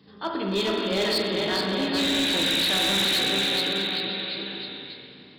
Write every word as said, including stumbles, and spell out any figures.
A primeira mulher a se tornar